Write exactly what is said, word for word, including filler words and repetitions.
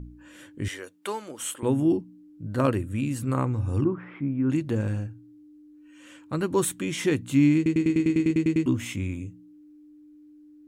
že tomu slovu dali význam hluší lidé, anebo spíše ti hluší.